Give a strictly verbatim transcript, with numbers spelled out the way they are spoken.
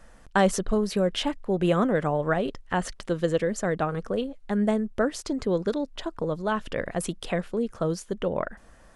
"I suppose your check will be honored all right?" asked the visitor sardonically, and then burst into a little chuckle of laughter as he carefully closed the door.